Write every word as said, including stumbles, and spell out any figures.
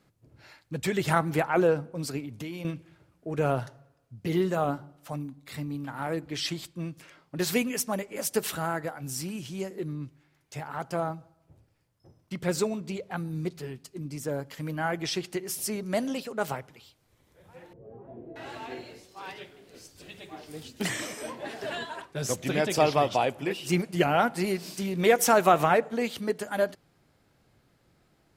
Natürlich haben wir alle unsere Ideen oder Bilder von Kriminalgeschichten. Und deswegen ist meine erste Frage an Sie hier im Theater: Die Person, die ermittelt in dieser Kriminalgeschichte, ist sie männlich oder weiblich? Das dritte Geschlecht. Das ich glaube, die Mehrzahl Geschlecht. war weiblich. Sie, ja, die, die Mehrzahl war weiblich mit einer